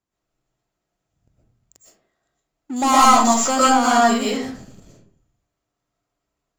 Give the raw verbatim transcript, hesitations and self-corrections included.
мама в канаве.